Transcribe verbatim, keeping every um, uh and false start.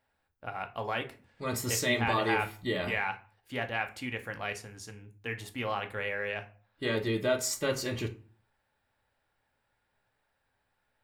uh, alike. When it's the same body. Have, of, yeah. Yeah. If you had to have two different licenses, and there'd just be a lot of gray area. Yeah, dude, that's that's interesting.